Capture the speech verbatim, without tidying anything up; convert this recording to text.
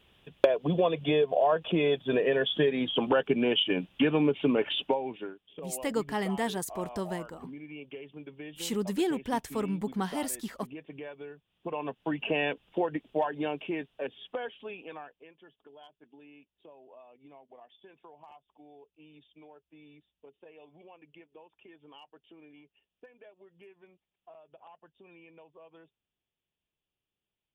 that we want to give our kids in the inner city some recognition, give them some exposure. Listego kalendarza sportowego. Wśród wielu platform bukmacherskich